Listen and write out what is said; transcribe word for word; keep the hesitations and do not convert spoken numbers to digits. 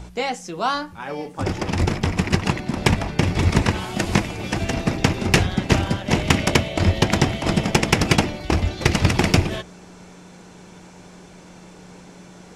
ですわ。I will punch you.